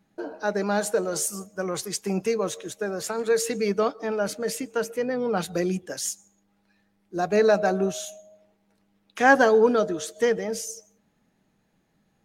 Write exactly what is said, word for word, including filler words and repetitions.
además de los, de los distintivos que ustedes han recibido, en las mesitas tienen unas velitas. La vela da luz. Cada uno de ustedes